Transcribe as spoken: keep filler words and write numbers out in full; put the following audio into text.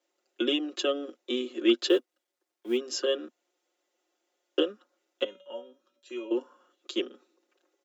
Lim Cherng Yih Richard, Vincent and Ong Tjoe Kim.